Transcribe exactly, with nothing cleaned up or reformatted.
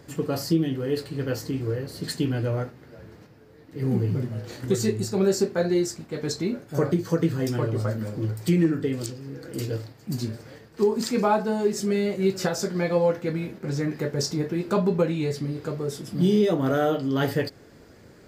एक सौ इक्यासी में जो है इसकी कैपेसिटी जो है साठ मेगावाट हो गई। तो इससे इसका मतलब इससे पहले इसकी कैपेसिटी चालीस पैंतालीस मेगावाट तीन यूनिटें मतलब जी। तो इसके बाद इसमें ये छियासठ मेगावाट की अभी प्रेजेंट कैपेसिटी है, तो ये कब बढ़ी है इसमें, ये कब? ये हमारा लाइफ